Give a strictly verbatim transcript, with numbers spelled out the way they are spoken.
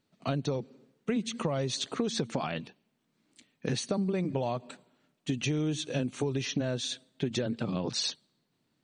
and to preach Christ crucified, a stumbling block to Jews and foolishness to Gentiles.